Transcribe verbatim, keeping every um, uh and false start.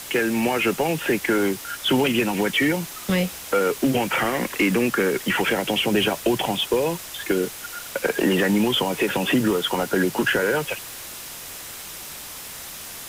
qu'elle, moi je pense, c'est que souvent ils viennent en voiture oui. euh, ou en train, et donc euh, il faut faire attention déjà au transport, parce que euh, les animaux sont assez sensibles à ce qu'on appelle le coup de chaleur.